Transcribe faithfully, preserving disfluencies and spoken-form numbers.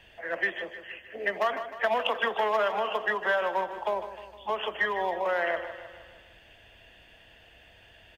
Capito? È molto più, è molto più bello, molto più... Eh,